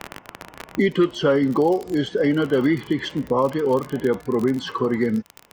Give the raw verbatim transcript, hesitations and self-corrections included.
Ituzaingó ist einer der wichtigsten Badeorte der Provinz Corién.